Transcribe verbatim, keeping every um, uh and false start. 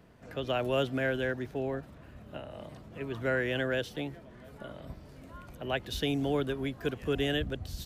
Because I was mayor there before, uh, it was very interesting. Uh, I'd like to see more that we could have put in it, but